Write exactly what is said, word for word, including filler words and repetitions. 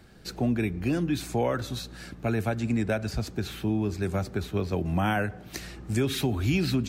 congregando esforços para levar a dignidade dessas pessoas, levar as pessoas ao mar, ver o sorriso